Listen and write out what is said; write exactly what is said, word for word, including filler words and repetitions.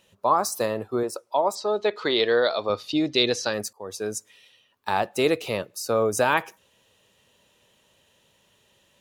Boston, who is also the creator of a few data science courses at DataCamp. So Zach,